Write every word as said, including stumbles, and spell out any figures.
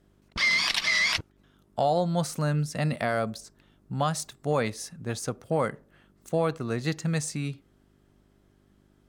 All Muslims and Arabs must voice their support for the legitimacy